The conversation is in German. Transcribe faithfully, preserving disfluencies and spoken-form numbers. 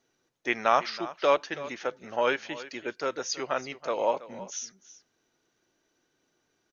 Den Nachschub dorthin lieferten häufig die Ritter des Johanniterordens.